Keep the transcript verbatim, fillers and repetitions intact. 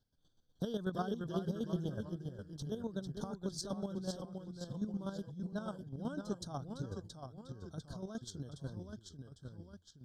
Hey everybody, Dave Hagen here. Today we're going to talk with someone that you might not want to talk to, a collection attorney.